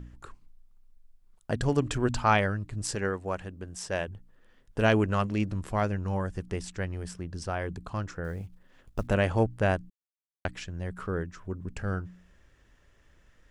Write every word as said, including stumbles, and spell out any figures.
I told them to retire and consider of what had been said, that I would not lead them farther north if they strenuously desired the contrary, but that I hoped that, in their courage would return.